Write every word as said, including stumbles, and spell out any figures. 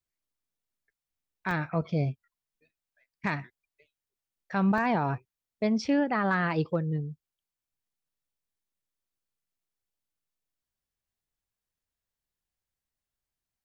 อ่าโอเคค่ะคำใบ้เหรอเป็นชื่อดาราอีกคนหนึ่ง